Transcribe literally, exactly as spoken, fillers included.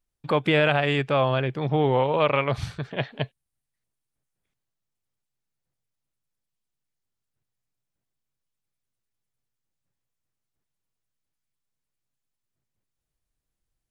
Cinco piedras ahí y todo, malito, un jugo, bórralo.